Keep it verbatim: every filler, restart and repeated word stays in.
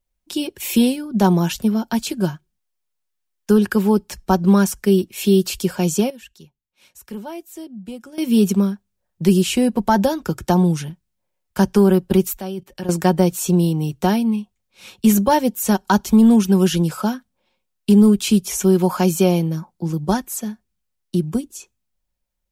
фею домашнего очага. Только вот под маской феечки-хозяюшки скрывается беглая ведьма, да еще и попаданка к тому же, которой предстоит разгадать семейные тайны, избавиться от ненужного жениха и научить своего хозяина улыбаться и быть